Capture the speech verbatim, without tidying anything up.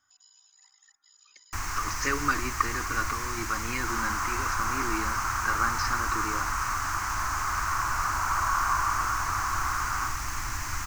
El seu marit era pretor i venia d'una antiga família de rang senatorial.